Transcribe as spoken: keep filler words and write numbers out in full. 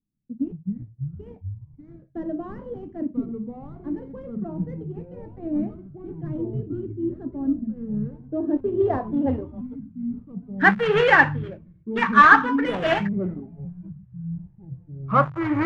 तलवार लेकर के अगर कोई प्रॉफिट ये कहते हैं कि kindly be piece upon him, तो हंसी ही आती है लोगों को, हंसी ही आती है कि आप अपने